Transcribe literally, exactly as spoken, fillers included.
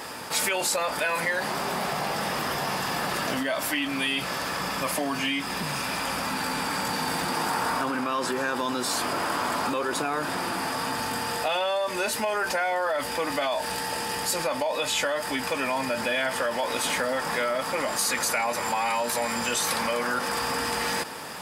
Fuel sump down here. We've got feeding the the four G. How many miles do you have on this motor tower? Um, this motor tower I've put about, since I bought this truck, we put it on the day after I bought this truck, uh, I put about six thousand miles on just the motor.